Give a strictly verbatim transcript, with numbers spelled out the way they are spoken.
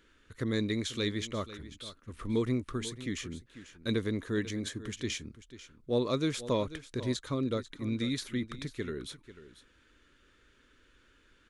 of commending slavish doctrines, of promoting persecution, and of encouraging superstition, while others thought that his conduct in these three particulars